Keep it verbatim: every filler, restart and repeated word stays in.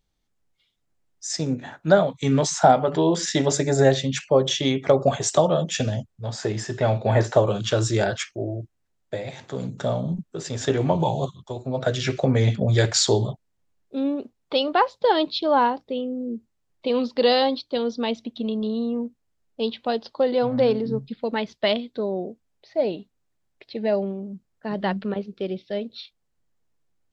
Sim. Não, e no sábado, se você quiser, a gente pode ir para algum restaurante, né? Não sei se tem algum restaurante asiático perto, então, assim, seria uma boa. Eu tô com vontade de comer um yakisoba. Hum, tem bastante lá. Tem, tem uns grandes, tem uns mais pequenininhos. A gente pode escolher um deles, o Hum, que for mais perto, ou sei, que tiver um cardápio mais interessante.